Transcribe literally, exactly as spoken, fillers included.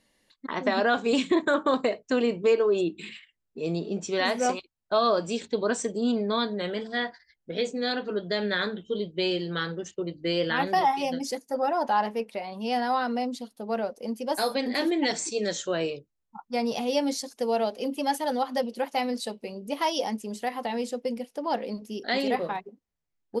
هتعرفي طولة بال وإيه. يعني انت بالعكس بالظبط. يعني. اه دي اختبارات صدقيني نقعد نعملها بحيث نعرف اللي قدامنا عنده طولة بال، ما عندوش طولة بال، عارفة عنده هي كده. مش اختبارات على فكرة، يعني هي نوعا ما مش اختبارات، انت او بس انت في بنأمن حاجة. نفسينا شوية. يعني هي مش اختبارات، انت مثلا واحدة بتروح تعمل شوبينج، دي حقيقة انت مش رايحة تعملي شوبينج اختبار، انت انت رايحة ايوه. عادي.